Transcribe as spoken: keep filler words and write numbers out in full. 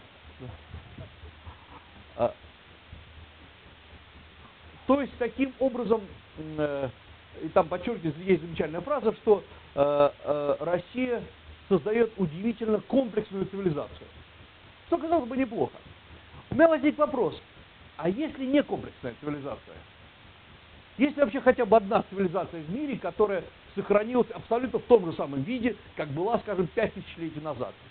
То есть, таким образом, и там подчеркивается, есть замечательная фраза, что Россия создает удивительно комплексную цивилизацию. Что, казалось бы, неплохо. У меня возник вопрос, а если не комплексная цивилизация? Есть ли вообще хотя бы одна цивилизация в мире, которая сохранилась абсолютно в том же самом виде, как была, скажем, пять тысячелетий назад?